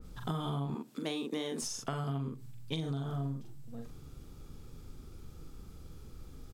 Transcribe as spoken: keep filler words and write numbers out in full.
um, maintenance um, in um, what?